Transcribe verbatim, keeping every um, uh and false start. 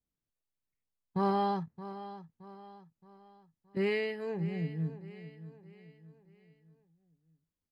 ああ、ええ、うんうんうん。